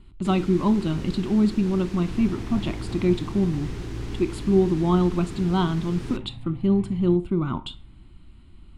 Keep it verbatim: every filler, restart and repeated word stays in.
As I grew older, it had always been one of my favourite projects to go to Cornwall, to explore the wild western land on foot from hill to hill throughout.